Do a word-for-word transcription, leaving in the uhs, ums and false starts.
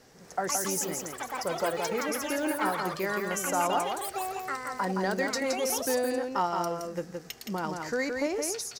our seasoning. So I've got a tablespoon of the garam masala, another tablespoon of the, the mild curry paste,